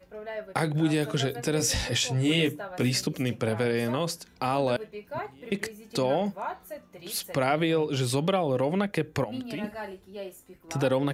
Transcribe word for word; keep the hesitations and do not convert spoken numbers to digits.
Ak bude akože, teraz ešte nie je prístupný pre verejnosť, ale niekto spravil, že zobral rovnaké prompty, teda rovnaké